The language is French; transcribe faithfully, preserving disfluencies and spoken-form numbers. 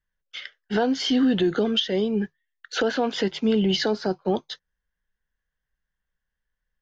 vingt-six rue de Gambsheim, soixante-sept mille huit cent cinquante